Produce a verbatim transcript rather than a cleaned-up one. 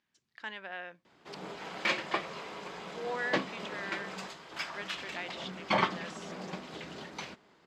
kind of a for future registered dietitian effectiveness